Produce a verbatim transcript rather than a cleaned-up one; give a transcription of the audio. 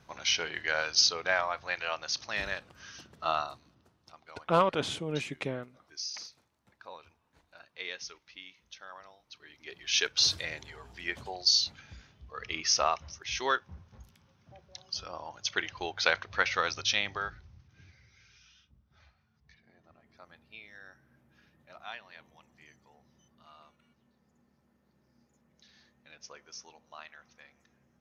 I want to show you guys. So now I've landed on this planet. Um, I'm going out as soon as you can. This, I call it an uh, A S O P terminal. It's where you can get your ships and your vehicles, or A S O P for short. So it's pretty cool because I have to pressurize the chamber. Okay, and then I come in here, and I only have one vehicle. Um, and it's like this little miner thing.